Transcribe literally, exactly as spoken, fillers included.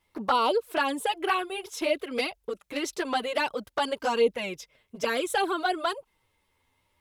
बाग फ्रांसक ग्रामीण क्षेत्रमे उत्कृष्ट मदिरा उत्पन्न करैत अछि जाहिसँ हमर मन